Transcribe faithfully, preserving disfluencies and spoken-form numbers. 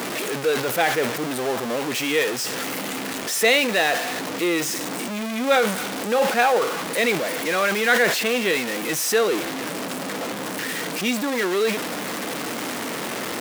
the, the fact that Putin's a war criminal, which he is, saying that is, you, you have no power anyway. You know what I mean? You're not going to change anything. It's silly. He's doing a really